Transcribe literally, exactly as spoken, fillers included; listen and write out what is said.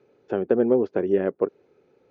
A mí también me gustaría, por